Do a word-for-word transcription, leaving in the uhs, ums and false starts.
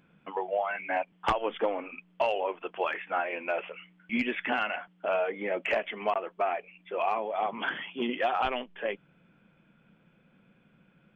Number one, that I was going all over the place, not even nothing. You just kind of, uh, you know, catch them while they're biting. So I, I'm, I don't take